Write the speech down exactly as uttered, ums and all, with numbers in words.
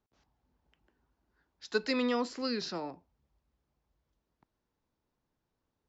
что ты меня услышал